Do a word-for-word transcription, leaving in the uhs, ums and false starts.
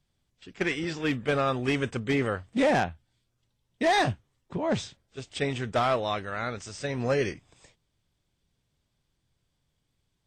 She could have easily been on Leave It to Beaver. Yeah. Yeah, of course. Just change her dialogue around. It's the same lady.